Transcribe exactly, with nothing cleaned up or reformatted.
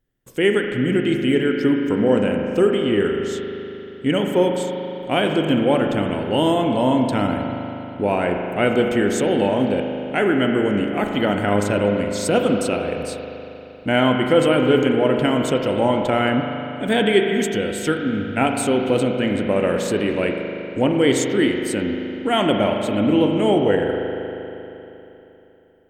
Favorite community theater troupe for more than thirty years. You know, folks, I've lived in Watertown a long, long time. Why, I've lived here so long that I remember when the Octagon House had only seven sides. Now, because I've lived in Watertown such a long time, I've had to get used to certain not-so-pleasant things about our city, like one-way streets and roundabouts in the middle of nowhere.